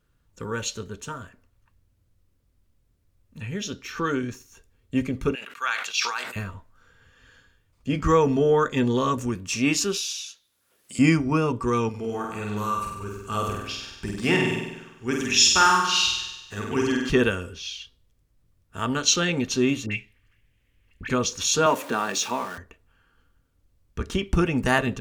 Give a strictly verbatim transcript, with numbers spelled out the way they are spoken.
the rest of the time. Now, here's a truth you can put into practice right now. If you grow more in love with Jesus, you will grow more in love with others, beginning with your spouse and with your kiddos. I'm not saying it's easy, because the self dies hard. But keep putting that into